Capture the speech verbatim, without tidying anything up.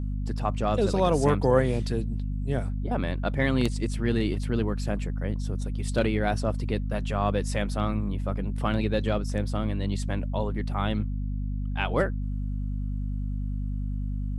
to top jobs. There's like a lot of work oriented. Yeah. Yeah, man. Apparently it's it's really it's really work centric, right? So it's like you study your ass off to get that job at Samsung, you fucking finally get that job at Samsung, and then you spend all of your time at work.